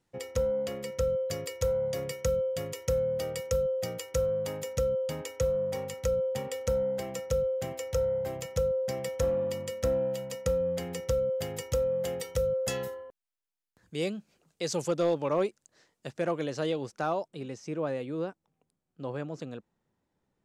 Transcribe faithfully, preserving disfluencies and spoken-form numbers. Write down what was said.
Bien, eso fue todo por hoy. Espero que les haya gustado y les sirva de ayuda. Nos vemos en el